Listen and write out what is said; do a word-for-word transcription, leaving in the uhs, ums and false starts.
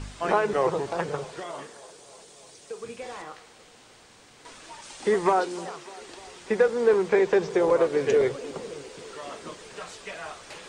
I know, I know. But will he get out? He runs. He doesn't even pay attention to whatever he's doing.